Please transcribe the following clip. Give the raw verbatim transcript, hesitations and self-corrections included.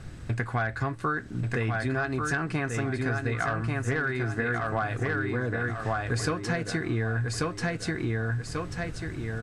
The quiet comfort. They do not need sound canceling because they are very, very quiet. Very, very quiet. They're so tight to your ear. They're so tight to your ear. They're so tight to your ear.